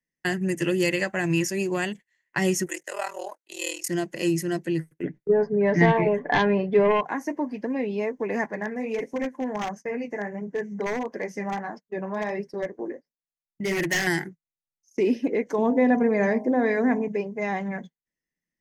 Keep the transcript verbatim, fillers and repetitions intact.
la mitología griega, para mí eso es igual a Jesucristo bajó y hizo una, e hizo una película. Dios mío, Nada que ver. sabes, a mí, yo hace poquito me vi Hércules, apenas me vi Hércules como hace literalmente dos o tres semanas, yo no me había visto Hércules. De verdad. Sí, es como que la primera vez que la veo es a mis veinte años.